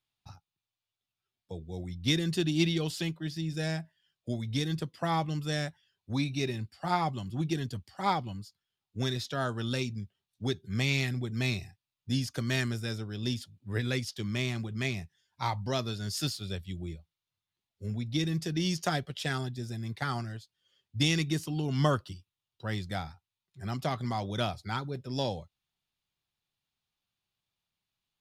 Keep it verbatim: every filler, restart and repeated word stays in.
But where we get into the idiosyncrasies at, where we get into problems at, we get in problems. We get into problems when it started relating with man with man. These commandments as it relates, relates to man with man, our brothers and sisters, if you will. When we get into these type of challenges and encounters, then it gets a little murky, praise God. And I'm talking about with us, not with the Lord.